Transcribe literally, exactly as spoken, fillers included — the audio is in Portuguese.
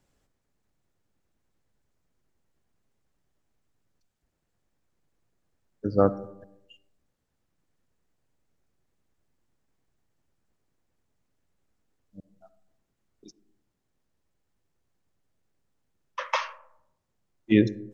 Exato. Isso.